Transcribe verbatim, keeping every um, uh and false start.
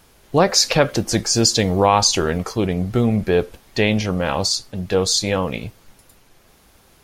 Lex kept its existing roster including Boom Bip, Danger Mouse, and Docione.